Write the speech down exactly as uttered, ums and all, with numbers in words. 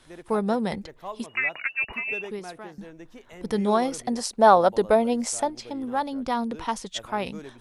For a moment, he spoke to his friend, but the noise and the smell of the burning sent him running down the passage crying,